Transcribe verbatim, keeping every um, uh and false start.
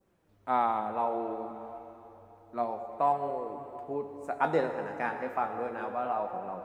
อ่าเราเราต้องพูดอัปเดตสถานการณ์ให้ฟังด้วยนะว่าเราของเรา